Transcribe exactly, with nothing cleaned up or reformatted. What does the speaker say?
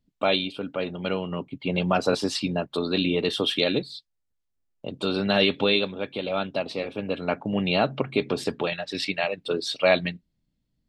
país o el país número uno que tiene más asesinatos de líderes sociales. Entonces nadie puede, digamos, aquí a levantarse a defender la comunidad porque pues se pueden asesinar. Entonces realmente